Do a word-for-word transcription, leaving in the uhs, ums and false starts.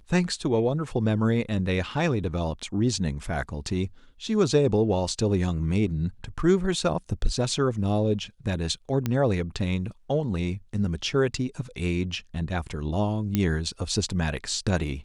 Thanks to a wonderful memory and a highly developed reasoning faculty, she was able, while still a young maiden, to prove herself the possessor of knowledge that is ordinarily obtained only in the maturity of age and after long years of systematic study.